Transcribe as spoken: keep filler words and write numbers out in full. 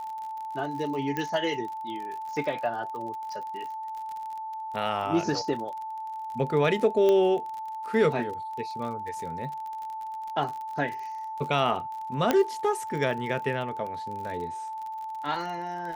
何でも許されるっていう世界かなと思っちゃってですね。あミスしても。僕割とこうくよくよしてしまうんですよね。はい、あはいとかマルチタスクが苦手なのかもしれないです。あ